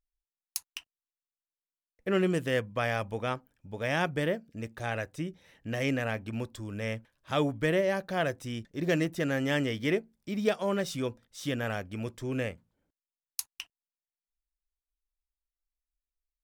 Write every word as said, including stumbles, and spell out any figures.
Ĩno nĩ mĩthemba ya mboga. Mboga ya mbere nĩ karati na ĩna rangi mũtune. Hau mbere ya karati iriganĩtie na nyanya igĩrĩ iria onacio ciĩna rangi mũtune.